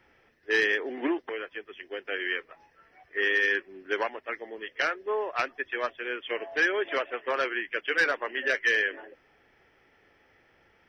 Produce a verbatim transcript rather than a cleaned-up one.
eh, un grupo de las ciento cincuenta viviendas. Eh, le vamos a estar comunicando, antes se va a hacer el sorteo y se va a hacer toda la verificación de la familia que